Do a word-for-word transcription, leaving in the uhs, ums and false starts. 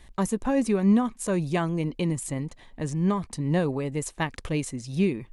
I suppose you are not so young and innocent as not to know where this fact places you.